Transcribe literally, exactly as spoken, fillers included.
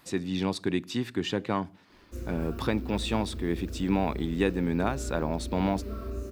Cette vigilance collective, que chacun euh, prenne conscience qu'effectivement il y a des menaces. Alors en ce moment,